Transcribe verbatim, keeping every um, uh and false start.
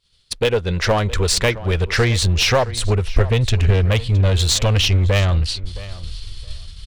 It's better than trying to escape where the trees and shrubs would have prevented her making those astonishing bounds.